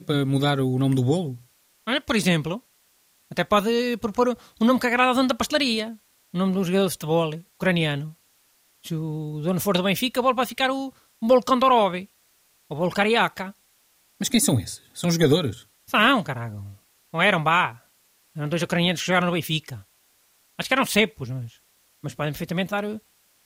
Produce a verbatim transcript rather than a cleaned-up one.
para mudar o nome do bolo? Ah, por exemplo. Até pode propor um nome que agrada ao dono da pastelaria. O nome de um jogador de futebol ucraniano. Se o dono for do Benfica, pode ficar o bolo Kondorov. O bolo Carioca. Mas quem são esses? São jogadores? São, caralho. Não eram, bah. Eram dois ucranianos que jogaram no Benfica. Acho que eram cepos, mas, mas podem perfeitamente dar